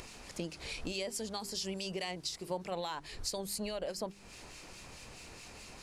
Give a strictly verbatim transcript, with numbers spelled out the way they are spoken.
E essas nossas imigrantes que vão para lá são, senhor, são